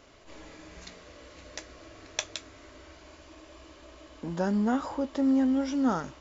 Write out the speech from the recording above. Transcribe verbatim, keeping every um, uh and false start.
да нахуй ты мне нужна